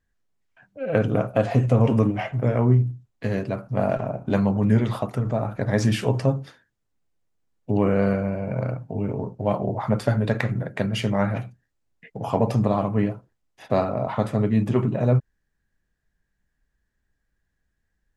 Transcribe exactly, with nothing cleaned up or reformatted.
لا، الحتة برضه اللي بحبها قوي، آه، لما لما منير الخطير بقى كان عايز يشقطها، و... و... و... واحمد فهمي ده كان كان ماشي معاها وخبطهم بالعربيه، فاحمد فهمي جه يديله بالقلم.